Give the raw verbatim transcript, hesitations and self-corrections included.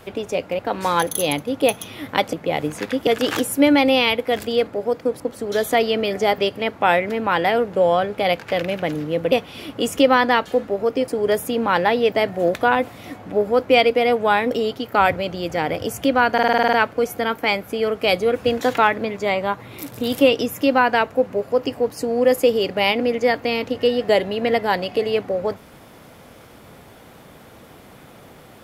Check करें, कमाल के हैं। ठीक है, अच्छी प्यारी सी। ठीक है जी, इसमें मैंने ऐड कर दी है बहुत खूबसूरत सा, ये मिल जाए देखने पर्ल में माला है और डॉल कैरेक्टर में बनी हुई है। बढ़िया, इसके बाद आपको बहुत ही खूबसूरत सी माला, ये था बो कार्ड, बहुत प्यारे प्यारे वर्ण एक ही कार्ड में दिए जा रहे हैं। इसके बाद आपको इस तरह फैंसी और कैजुअल पिन का कार्ड मिल जाएगा। ठीक है, इसके बाद आपको बहुत ही खूबसूरत से हेयर बैंड मिल जाते हैं। ठीक है, ये गर्मी में लगाने के लिए बहुत